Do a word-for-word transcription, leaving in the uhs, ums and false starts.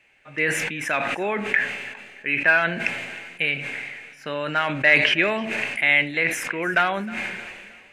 this piece of code, return a. So now back here and let's scroll down.